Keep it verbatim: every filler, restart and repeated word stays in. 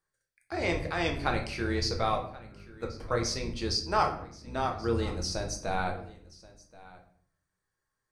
I am I am kind of curious about the pricing, just not not really in the sense that